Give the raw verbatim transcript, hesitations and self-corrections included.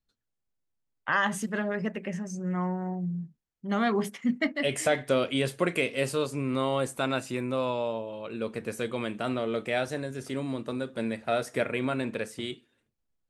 Ah, sí, pero fíjate que esas no, no me gustan. Exacto, y es porque esos no están haciendo lo que te estoy comentando. Lo que hacen es decir un montón de pendejadas que riman entre sí